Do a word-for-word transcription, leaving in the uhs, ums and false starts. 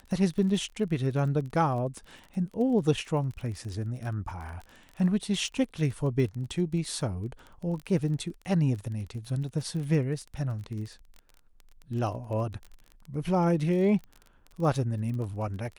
that has been distributed under guards in all the strong places in the empire, and which is strictly forbidden to be sold or given to any of the natives under the severest penalties." "Lord," replied he, "what in the name of wonder